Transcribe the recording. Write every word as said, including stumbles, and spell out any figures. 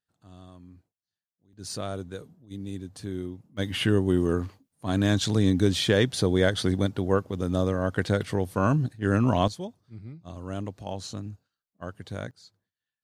Um, we decided that we needed to make sure we were financially in good shape, so we actually went to work with another architectural firm here in Roswell, mm-hmm. uh, Randall Paulson Architects.